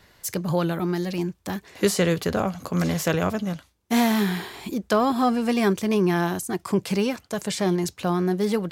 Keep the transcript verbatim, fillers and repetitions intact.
ska behålla dem eller inte. Hur ser det ut idag? Kommer ni sälja av en del? Eh, idag har vi väl egentligen inga såna konkreta försäljningsplaner. Vi gjorde